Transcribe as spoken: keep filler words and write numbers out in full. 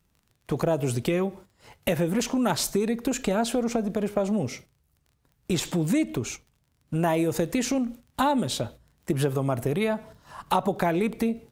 του κράτους δικαίου εφευρίσκουν αστήρικτους και άσφαιρους αντιπερισπασμούς. Η σπουδή τους να υιοθετήσουν άμεσα την ψευδομαρτυρία αποκαλύπτει